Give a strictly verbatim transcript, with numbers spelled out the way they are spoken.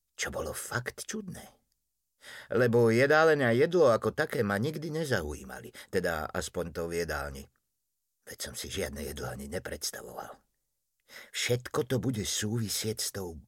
Čo bolo fakt čudné. Lebo jedáleň a jedlo ako také ma nikdy nezaujímali, teda aspoň to v jedálni. Veď som si žiadne jedlo ani nepredstavoval. Všetko to bude súvisieť s tou